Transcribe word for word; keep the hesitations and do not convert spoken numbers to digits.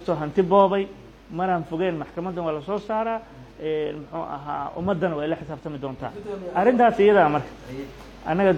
hanti boobay maraan fogeen maxkamadan waa la soo saaraa ee muxuu ahaa ummadan way la xisaabtami doontaa arrintaas iyada marka anaga